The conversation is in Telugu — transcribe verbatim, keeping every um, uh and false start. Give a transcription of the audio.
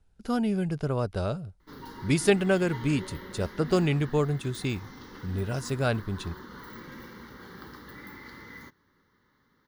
మ్యారథాన్ ఈవెంట్ తర్వాత బీసెంట్ నగర్ బీచ్ చెత్తతో నిండిపోవడం చూసి నిరాశగా అనిపించింది.